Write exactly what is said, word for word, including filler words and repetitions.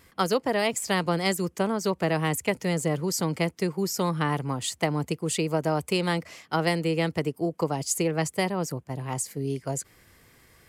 Az Opera Extrában ezúttal az Operaház kétezer-huszonkettő huszonhármas tematikus évada a témánk, a vendégem pedig Ókovács Szilveszter, az Operaház főigazgatója.